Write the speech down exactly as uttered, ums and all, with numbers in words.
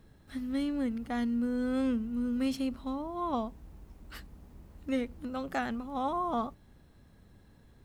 มันไม่เหมือนกันมึงมึงไม่ใช่พ่อเด็กมันต้องการพ่อ